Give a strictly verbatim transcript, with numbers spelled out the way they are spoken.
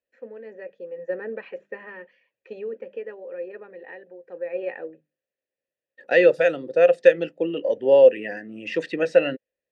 في منى زكي من زمان باحسّها كيوتة كده وقريّبة من القلب وطبيعية أوي. أيوه فعلًا بتعرف تعمل كل الأدوار، يعني شُفتِ مثلًا